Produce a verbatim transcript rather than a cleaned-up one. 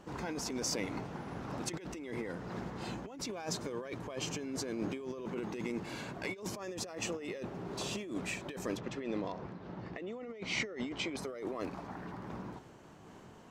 kind of seem the same. It's a good thing you're here. Once you ask the right questions and do a little bit of digging, you'll find there's actually a huge difference between them all. And you want to make sure you choose the right one.